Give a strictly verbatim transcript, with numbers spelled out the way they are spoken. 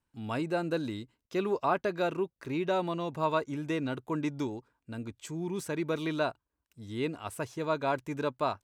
ಮೈದಾನ್ದಲ್ಲಿ ಕೆಲ್ವು ಆಟಗಾರ್ರು ಕ್ರೀಡಾ ಮನೋಭಾವ ಇಲ್ದೇ ನಡ್ಕೊಂಡಿದ್ದು ನಂಗ್ ಚೂರೂ ಸರಿಬರ್ಲಿಲ್ಲ, ಏನ್ ಅಸಹ್ಯವಾಗ್ ಆಡ್ತಿದ್ರಪ.